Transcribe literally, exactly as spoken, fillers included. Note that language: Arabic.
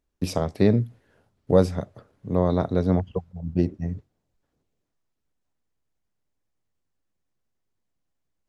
في ساعتين وازهق، اللي هو لا لازم اخرج من البيت يعني.